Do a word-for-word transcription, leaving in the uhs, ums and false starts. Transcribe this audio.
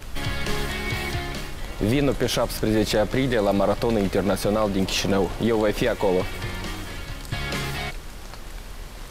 Vină pe șaptesprezece aprilie la Maratonul Internațional din Chișinău. Eu voi fi acolo.